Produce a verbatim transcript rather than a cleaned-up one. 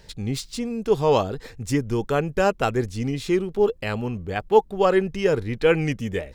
নিশ্চিন্ত হওয়ার যে দোকানটা তাদের জিনিসের ওপর এমন ব্যাপক ওয়ারেন্টি আর রিটার্ণ নীতি দেয়।